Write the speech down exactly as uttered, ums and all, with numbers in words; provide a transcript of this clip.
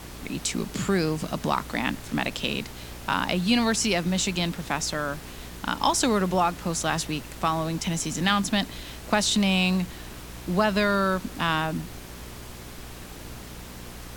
to approve a block grant for Medicaid. Uh, a University of Michigan professor uh, also wrote a blog post last week following Tennessee's announcement, questioning whether um,